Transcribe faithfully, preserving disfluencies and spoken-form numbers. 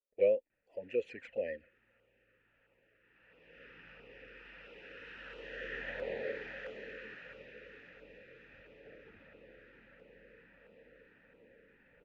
Well, I'll just explain.